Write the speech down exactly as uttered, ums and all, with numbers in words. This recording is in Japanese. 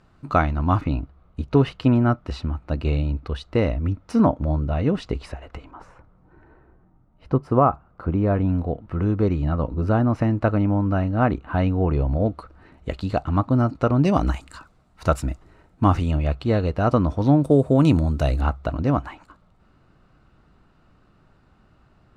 今回のマフィン、糸引きになってしまった原因としてみっつの問題を指摘されています。ひとつは栗やリンゴ、ブルーベリーなど具材の選択に問題があり、配合量も多く焼きが甘くなったのではないか。ふたつめ、マフィンを焼き上げた後の保存方法に問題があったのではないか。